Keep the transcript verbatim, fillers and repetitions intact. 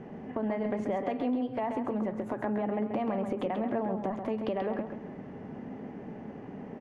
Cuando te presentaste aquí en mi casa y comenzaste fue a cambiarme el tema, ni siquiera me preguntaste qué era lo que